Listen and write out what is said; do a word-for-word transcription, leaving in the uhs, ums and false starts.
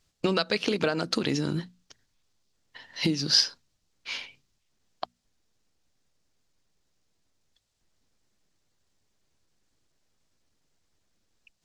Não dá pra equilibrar a natureza, né? Risos.